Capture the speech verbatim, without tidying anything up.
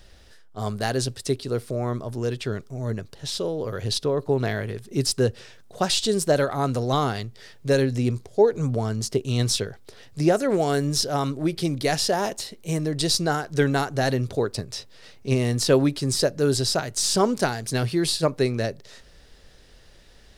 Um, that is a particular form of literature or an epistle or a historical narrative. It's the questions that are on the line that are the important ones to answer. The other ones um, we can guess at, and they're just not, they're not that important. And so we can set those aside. Sometimes, now here's something that